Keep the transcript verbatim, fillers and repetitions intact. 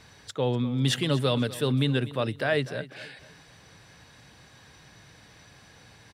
Ze komen misschien ook wel met veel mindere kwaliteit. Hè.